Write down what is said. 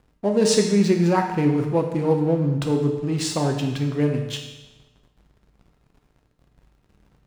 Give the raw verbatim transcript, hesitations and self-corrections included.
All this agrees exactly with what the old woman told the police sergeant in Greenwich.